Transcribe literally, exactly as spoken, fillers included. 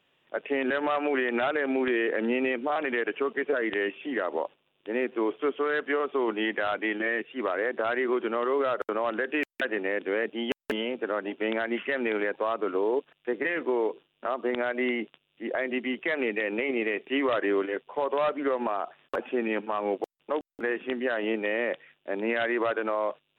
အထင်လွဲမှားမှုတွေနားလည်မှုတွေအမြင်တွေမှားနေတဲ့တချို့ကိစ္စတွေလည်းရှိတာပေါ့ဒီနေ့သူဆွဆွဲပြောဆိုနေတာတွေလည်းရှိပါတယ်ဒါတွေကိုကျွန်တော်တို့ကကျွန်တော်လက်တွေ့ပြနေတဲ့အတွက်ဒီရင်ကျွန်တော်ဒီဘင်္ဂါလီကမ်တွေကိုလည်းသွားသလိုတကယ်ကိုနော်ဘင်္ဂါလီဒီ I D P ကမ်နေတဲ့နေနေတဲ့ဒီဝါတွေကိုလည်းခေါ်သွားပြီးတော့မှအချင်းချင်းမှန်ကိုနှုတ်လည်းရှင်းပြရင်းနဲ့နေရာတွေပါကျွန်တော်